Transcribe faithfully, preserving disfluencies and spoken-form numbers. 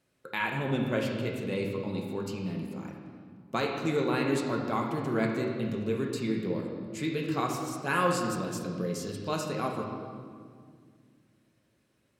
At-home impression kit today for only fourteen ninety-five. Bite Clear aligners are doctor-directed and delivered to your door. Treatment costs thousands less than braces, plus they offer